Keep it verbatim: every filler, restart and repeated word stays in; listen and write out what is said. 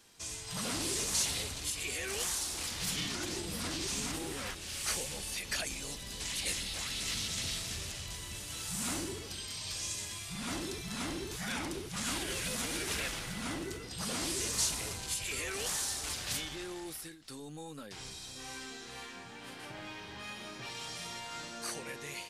と思うなよ。これで